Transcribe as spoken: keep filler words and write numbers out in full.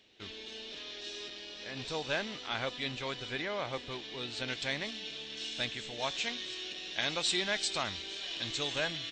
Until then, I hope you enjoyed the video. I hope it was entertaining. Thank you for watching, and I'll see you next time. Until then.